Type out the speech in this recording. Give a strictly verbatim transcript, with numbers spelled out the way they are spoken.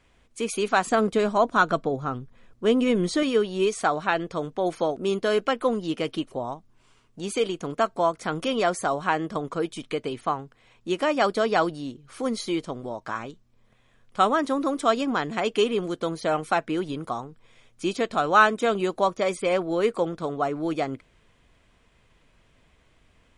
即使發生最可怕嘅暴行，永遠唔需要以仇恨同報復面對不公義嘅結果。以色列同德國曾經有仇恨同拒絕嘅地方，而家有咗友誼、寬恕同和解。台灣總統蔡英文喺紀念活動上發表演講，指出台灣將與國際社會共同維護人